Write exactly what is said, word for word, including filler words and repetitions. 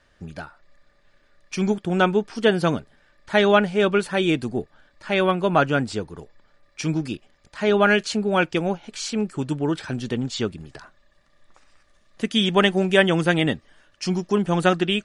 중국 동남부 푸젠성은 타이완 해협을 사이에 두고 타이완과 마주한 지역으로 중국이 타이완을 침공할 경우 핵심 교두보로 간주되는 지역입니다. 특히 이번에 공개한 영상에는 중국군 병사들이